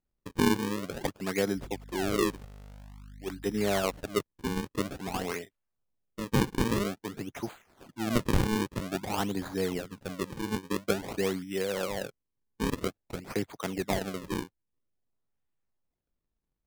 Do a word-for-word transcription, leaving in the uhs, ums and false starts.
دخلت مجال السوفت وير والدنيا فضلت تمشي معايا يعني. كنت بتشوف يومك كان بيبقى عامل ازاي؟ يعني كان بيبقى ازاي؟ كان شايفه كان بيبقى عامل ازاي؟